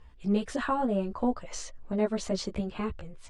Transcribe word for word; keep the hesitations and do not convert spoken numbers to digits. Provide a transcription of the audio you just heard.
It makes a holiday in Colchis whenever such a thing happens.